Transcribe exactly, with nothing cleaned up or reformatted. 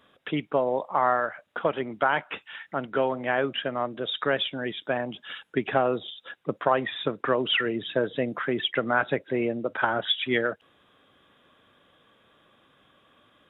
people are cutting back on going out and on discretionary spend because the price of groceries has increased dramatically in the past year.